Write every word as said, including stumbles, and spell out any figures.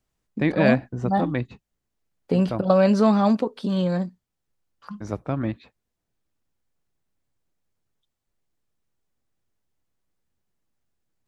Tem- Então, é, né? exatamente. Tem que Então, pelo menos honrar um pouquinho, né? exatamente.